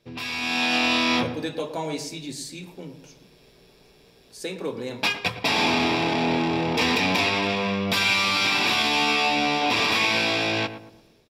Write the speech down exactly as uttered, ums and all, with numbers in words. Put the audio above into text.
Vai poder tocar um A C D C com... sem problema.